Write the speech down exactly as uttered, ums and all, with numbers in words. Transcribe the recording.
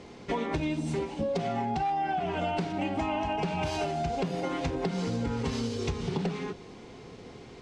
Muy triste era mi